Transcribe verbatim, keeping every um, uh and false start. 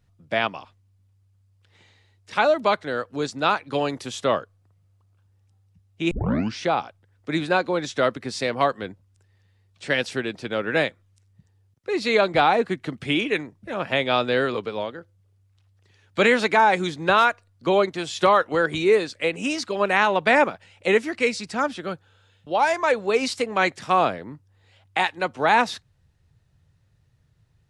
Bama. Tyler Buchner was not going to start. He had a shot, but he was not going to start because Sam Hartman transferred into Notre Dame. But he's a young guy who could compete and, you know, hang on there a little bit longer. But here's a guy who's not going to start where he is, and he's going to Alabama. And if you're Casey Thompson, you're going, why am I wasting my time at Nebraska?